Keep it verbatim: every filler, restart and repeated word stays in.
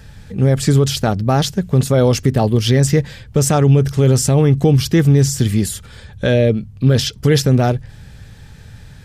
Não é preciso o atestado, basta, quando se vai ao hospital de urgência, passar uma declaração em como esteve nesse serviço. Uh, mas, por este andar,